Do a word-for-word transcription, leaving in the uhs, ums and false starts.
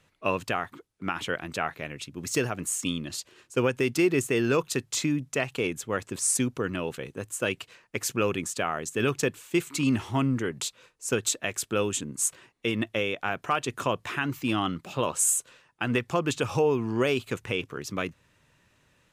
of dark matter and dark energy, but we still haven't seen it. So what they did is they looked at two decades worth of supernovae. That's like exploding stars. They looked at fifteen hundred such explosions in a, a project called Pantheon Plus. And they published a whole rake of papers. And by